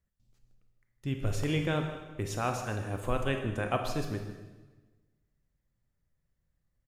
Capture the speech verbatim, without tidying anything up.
Die Basilika besaß eine hervortretende Apsis mit